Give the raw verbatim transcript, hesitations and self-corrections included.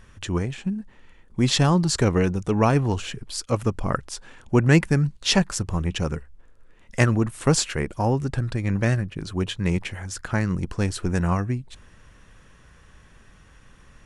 situation, we shall discover that the rivalships of the parts would make them checks upon each other, and would frustrate all the tempting advantages which nature has kindly placed within our reach.